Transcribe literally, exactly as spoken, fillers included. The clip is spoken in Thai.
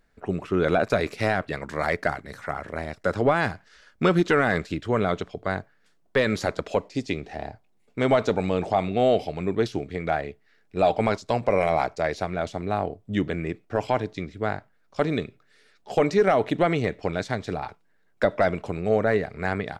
คลุมเครือและใจแคบอย่างร้ายกาจในคราแรกแต่ทว่าเมื่อพิจารณาอย่างถี่ถ้วนแล้วจะพบว่าเป็นสัจพจน์ที่จริงแท้ไม่ว่าจะประเมินความโง่ของมนุษย์ไว้สูงเพียงใดเราก็มักจะต้องประหลาดใจซ้ำแล้วซ้ำเล่าอยู่เป็นนิดเพราะข้อเท็จจริงที่ว่าข้อที่หนึ่งคนที่เราคิดว่ามีเหตุผลและชาญฉลาดกลับกลายเป็นคนโง่ได้อย่างน่าไม่อา